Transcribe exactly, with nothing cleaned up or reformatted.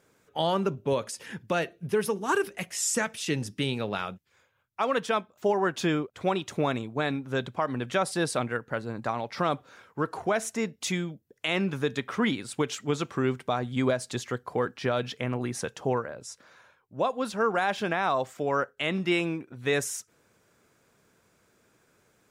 on the books, but there's a lot of exceptions being allowed. I want to jump forward to twenty twenty when the Department of Justice under President Donald Trump requested to end the decrees, which was approved by U S District Court Judge Annalisa Torres. What was her rationale for ending this